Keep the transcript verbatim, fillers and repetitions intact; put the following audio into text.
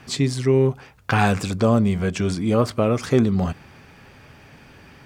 چیز رو قدردانی و جزئیات برات خیلی مهم.